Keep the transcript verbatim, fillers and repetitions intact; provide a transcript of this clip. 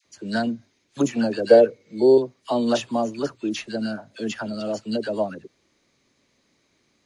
Mən bu günə qədər bu anlaşmazlıq bu iki dənə ölkənin arasında davam edib.